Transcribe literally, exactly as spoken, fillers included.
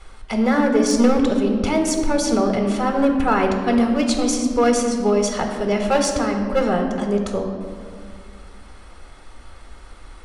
And now this note of intense personal and family pride, under which Missus Boyce's voice had for the first time quivered a little.